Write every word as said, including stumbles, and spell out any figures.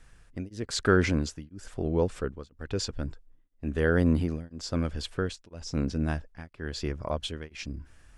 In these excursions the youthful Wilfred was a participant, and therein he learned some of his first lessons in that accuracy of observation